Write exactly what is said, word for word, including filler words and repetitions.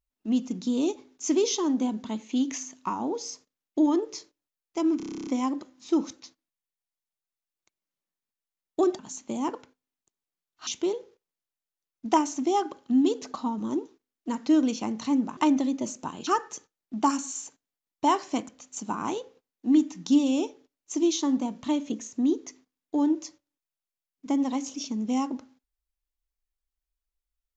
mit G zwischen dem Präfix aus und dem Verb sucht. Und das Verb, Beispiel, das Verb mitkommen, natürlich ein trennbar. Ein drittes Beispiel hat das Perfekt zwei mit G zwischen dem Präfix mit und dem restlichen Verb